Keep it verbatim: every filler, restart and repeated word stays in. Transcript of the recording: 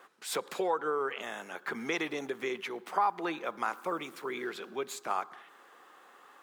supporter and a committed individual, probably of my thirty-three years at Woodstock,